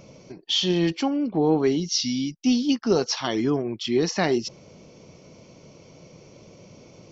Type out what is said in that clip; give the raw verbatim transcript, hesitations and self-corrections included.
是中国围棋第一个采用决赛。